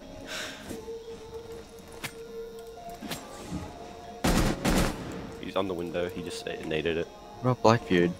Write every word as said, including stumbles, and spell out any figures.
He's on the window, he just needed it. What about Blackbeard?